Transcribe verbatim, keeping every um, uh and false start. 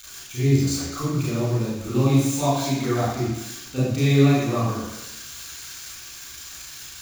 Jesus, I couldn't get over that bloody foxy Iraqi, that daylight robber.